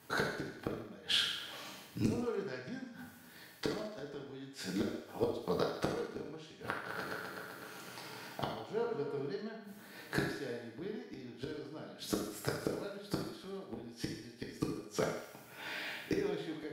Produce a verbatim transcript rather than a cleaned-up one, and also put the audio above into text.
как ты понимаешь, ну, ноль один, то это будет для Господа, второй для Машиаха. А уже в это время христиане были и уже знали, что стартовали, что Иешуа будет сидеть здесь.